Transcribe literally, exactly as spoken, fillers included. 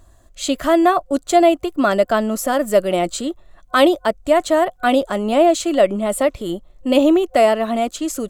शीखांना उच्च नैतिक मानकांनुसार जगण्याची आणि अत्याचार आणि अन्यायाशी लढण्यासाठी नेहमी तयार राहण्याची सूचना